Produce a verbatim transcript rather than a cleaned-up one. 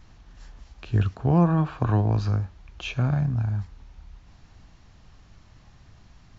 киркоров розы чайная